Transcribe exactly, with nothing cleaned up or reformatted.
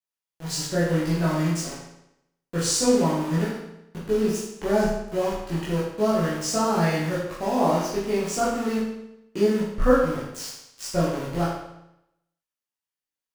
Missus Begley did not answer. For so long a minute, that Billy's breath dropped into a fluttering sigh, and her pause became suddenly impertinence spelled in black.